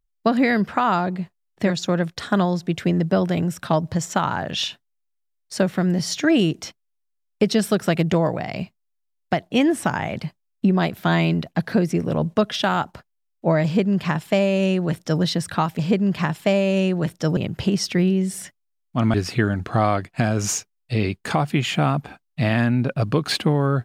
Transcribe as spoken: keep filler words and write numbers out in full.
Well, here in Prague, there are sort of tunnels between the buildings called passage. So from the street, it just looks like a doorway. But inside, you might find a cozy little bookshop or a hidden cafe with delicious coffee, hidden cafe with delicious pastries. One of my is here in Prague has a coffee shop and a bookstore